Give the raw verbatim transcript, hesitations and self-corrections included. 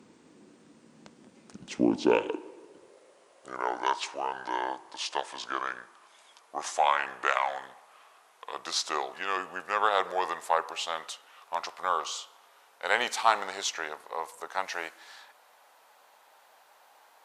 That's where it's at. You know, that's when the, the stuff is getting refined down, uh, distilled. You know, we've never had more than five percent entrepreneurs at any time in the history of, of the country.